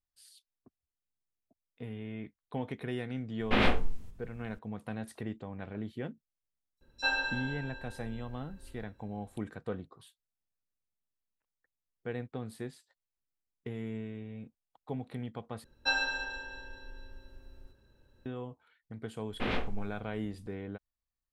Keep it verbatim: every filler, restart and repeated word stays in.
eh, como que creían en Dios, pero no era como tan adscrito a una religión. Y en la casa de mi mamá sí eran como full católicos. Pero entonces, eh, como que mi papá se quedó, empezó a buscar como la raíz de la